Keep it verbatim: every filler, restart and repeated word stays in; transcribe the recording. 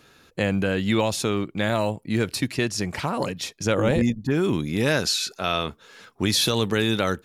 And uh, you also now, you have two kids in college. Is that right? We do, yes. Uh, we celebrated our